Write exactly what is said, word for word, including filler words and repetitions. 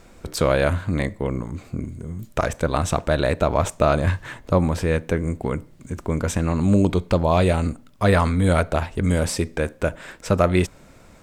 ja niin kuin taistellaan sapeleita vastaan ja tommosia, että, että kuinka sen on muututtava ajan, ajan myötä ja myös sitten, että sata viisi